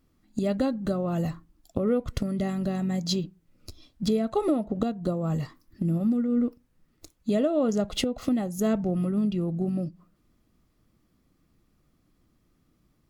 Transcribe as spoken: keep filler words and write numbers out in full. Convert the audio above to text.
yagaggawala olw'okutundanga amagi. Gye yakoma okugaggawala n'omululu. Yalowooza ku ky'okufuna zaabu omulundi ogumu.